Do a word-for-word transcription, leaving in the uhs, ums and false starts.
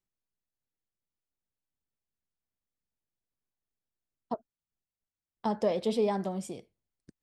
啊，对，这是一样东西。